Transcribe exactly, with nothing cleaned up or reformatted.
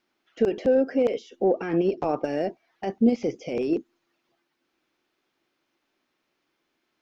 to Turkish or any other ethnicity.